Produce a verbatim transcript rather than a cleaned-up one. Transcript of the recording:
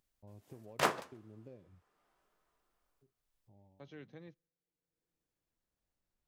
어, 좀 어려울 수도 있는데 어, 사실 테니스